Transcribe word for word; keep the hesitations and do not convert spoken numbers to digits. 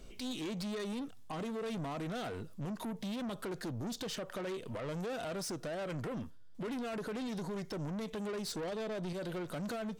ஏஜிஐயின் அறிவுரை மாறினால் முன்கூட்டியே மக்களுக்கு பூஸ்டர் ஷாட்களை வழங்க அரசு தயார் என்றும் வெளிநாடுகளில் இது குறித்த முன்னேற்றங்களை சுகாதார அதிகாரிகள் கண்காணித்து